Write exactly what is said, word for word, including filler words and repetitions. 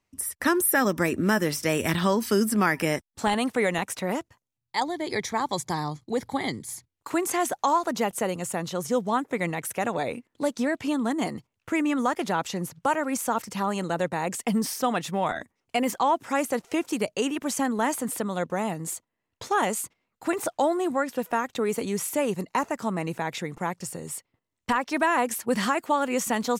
Come celebrate Mother's Day at Whole Foods Market. Planning for your next trip? Elevate your travel style with Quince. Quince has all the jet-setting essentials you'll want for your next getaway, like European linen, premium luggage options, buttery soft Italian leather bags, and so much more. And is all priced at fifty to eighty percent less than similar brands. Plus, Quince only works with factories that use safe and ethical manufacturing practices. Pack your bags with high-quality essentials